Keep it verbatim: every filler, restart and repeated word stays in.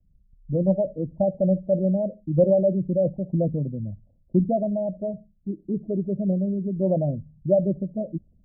दोनों को एक साथ कनेक्ट कर देना और इधर वाला जो सिरा उसको खुला छोड़ देना। फिर क्या करना है आपको कि इस तरीके से मैंने ये जो दो बनाए, जो आप देख सकते हैं